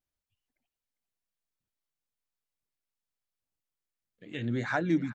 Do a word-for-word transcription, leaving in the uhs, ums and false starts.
يعني بيحلّي وبي